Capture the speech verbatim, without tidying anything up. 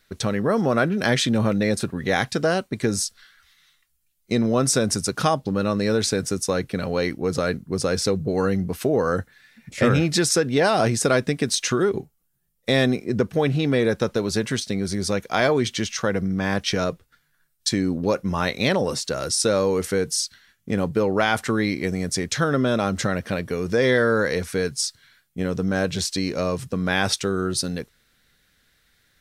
with Tony Romo, and I didn't actually know how Nance would react to that, because in one sense it's a compliment, on the other sense it's like, you know, wait, was I was I so boring before? Sure. And he just said, yeah, he said, I think it's true. And the point he made, I thought that was interesting, is he was like, I always just try to match up to what my analyst does. So if it's, you know, Bill Raftery in the N C double A tournament, I'm trying to kind of go there. If it's, you know, the majesty of the Masters and Nick